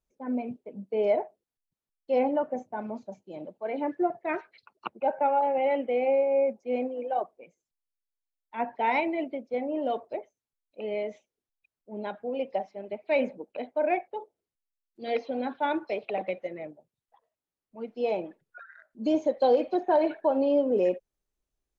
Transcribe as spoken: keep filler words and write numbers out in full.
ver qué es lo que estamos haciendo. Por ejemplo, acá, yo acabo de ver el de Jenny López. Acá en el de Jenny López es una publicación de Facebook, ¿es correcto? No es una fanpage la que tenemos. Muy bien. Dice, todito está disponible.